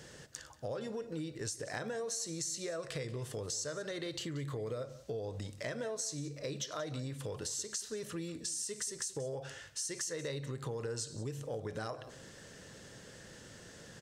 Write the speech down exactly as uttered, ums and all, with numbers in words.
All you would need is the M L C C L cable for the seven eighty-eight T recorder or the M L C H I D for the six three three, six six four, six eight eight recorders with or without